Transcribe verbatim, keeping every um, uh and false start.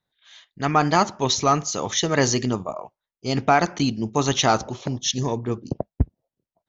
Na mandát poslance ovšem rezignoval jen pár týdnů po začátku funkčního období.